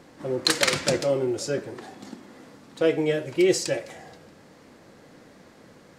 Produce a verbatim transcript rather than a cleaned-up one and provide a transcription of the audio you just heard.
and we'll put those back on in a second. Taking out the gear stack.